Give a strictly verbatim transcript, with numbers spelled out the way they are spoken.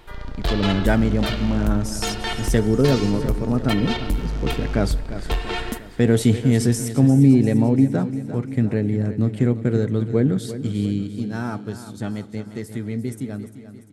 y por lo menos ya me iría un poco más seguro de alguna otra forma también, pues por si acaso. Pero sí, ese es como mi dilema ahorita, porque en realidad no quiero perder los vuelos y, y nada, pues, o sea, me te, te estoy investigando.